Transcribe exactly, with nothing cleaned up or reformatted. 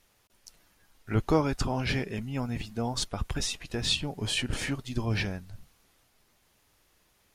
Le corps étranger est mis en évidence par précipitation au sulfure d'hydrogène.